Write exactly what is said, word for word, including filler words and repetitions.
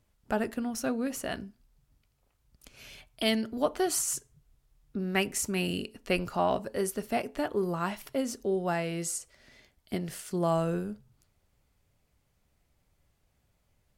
but it can also worsen. And what this makes me think of is the fact that life is always in flow.